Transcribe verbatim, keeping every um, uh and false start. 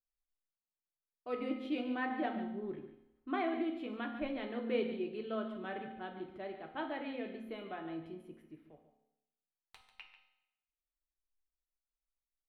Odiochieng' mar Jamhuri. Mae odiochieng' ma Kenya nobedie gi loch mar Republic tarik apar gariyo Disemba nineteen sixty-four.